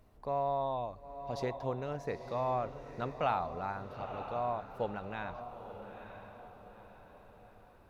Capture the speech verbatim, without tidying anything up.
ก็พอเช็ดโทนเนอร์เสร็จก็น้ำเปล่าล้างครับแล้วก็โฟมล้างหน้า